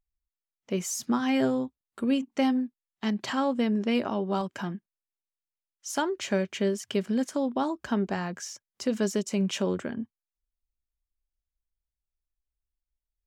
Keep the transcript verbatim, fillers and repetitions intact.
They smile, greet them, and tell them they are welcome. Some churches give little welcome bags to visiting children.